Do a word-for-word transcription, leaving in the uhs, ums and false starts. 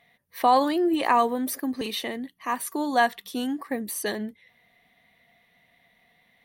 Following the album's completion, Haskell left King Crimson.